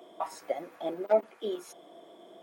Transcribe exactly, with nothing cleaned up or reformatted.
Austin and northeast